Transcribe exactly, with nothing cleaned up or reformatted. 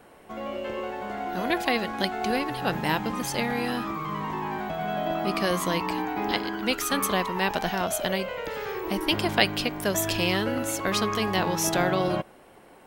I wonder if I even, like, do I even have a map of this area? Because, like, I, it makes sense that I have a map of the house, and I, I think if I kick those cans or something, that will startle